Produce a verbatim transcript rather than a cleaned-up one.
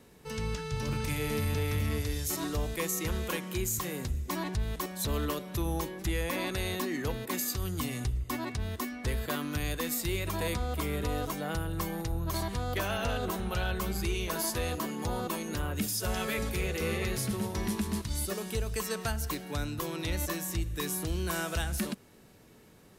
Porque eres lo que siempre quise, solo tú tienes lo que soñé. Déjame decirte que eres la luz que alumbra los días en un mundo y nadie sabe que eres tú. Solo quiero que sepas que cuando necesites un abrazo